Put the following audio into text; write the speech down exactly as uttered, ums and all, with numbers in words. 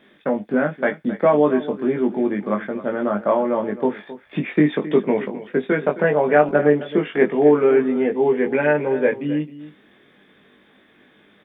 de plan. Fait qu'il peut y avoir des surprises au cours des prochaines semaines encore. Là, on n'est pas fixé sur toutes nos choses. C'est sûr et certain qu'on garde la même souche rétro, là, ligne rouge et blanc, nos habits.